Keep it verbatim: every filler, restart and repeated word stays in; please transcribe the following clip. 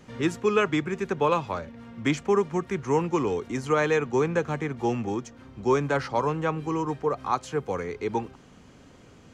হিজবুল্লাহর বিবৃতিতে বলা হয়, বিস্ফোরক ভর্তি ড্রোনগুলো ইসরায়েলের গোয়েন্দা ঘাঁটির গম্বুজ, গোয়েন্দা সরঞ্জামগুলোর উপর আছড়ে পড়ে এবং